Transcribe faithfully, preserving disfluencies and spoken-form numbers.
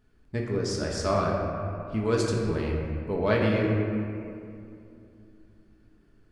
Nicholas, I saw it. He was to blame, but why do you...